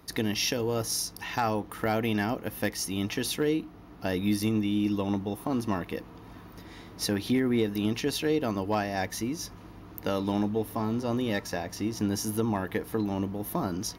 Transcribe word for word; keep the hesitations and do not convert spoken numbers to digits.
It's going to show us how crowding out affects the interest rate by using the loanable funds market. So here we have the interest rate on the y-axis, the loanable funds on the x-axis, and this is the market for loanable funds.